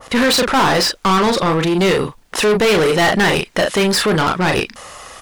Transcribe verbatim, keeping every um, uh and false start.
To her surprise, Arnold already knew, through Bailey that night, that things were not right.